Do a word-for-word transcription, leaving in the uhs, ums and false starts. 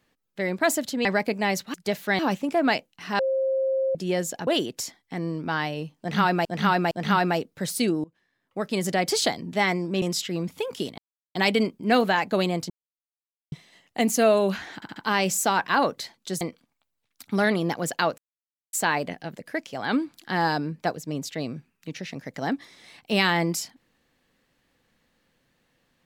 very impressive to me. I recognize what's different. Oh, I think I might have ideas of weight and my and how I might and how I might and how I might pursue working as a dietitian than mainstream thinking. And I didn't know that going into. And so I sought out just learning that was outside of the curriculum, um, that was mainstream nutrition curriculum. And